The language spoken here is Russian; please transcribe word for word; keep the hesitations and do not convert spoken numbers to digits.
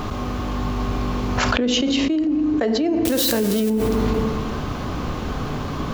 включить фильм один плюс один